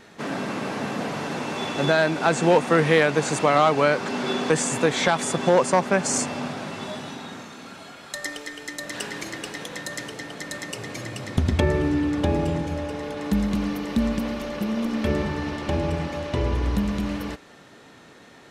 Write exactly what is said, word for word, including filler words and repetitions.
And then as you walk through here, this is where I work. This is the shaft supports office.